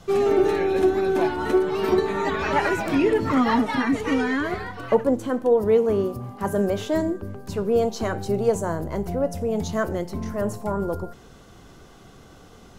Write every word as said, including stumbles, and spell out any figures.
That was beautiful, Pascal. Open Temple really has a mission to re-enchant Judaism, and through its re-enchantment to transform local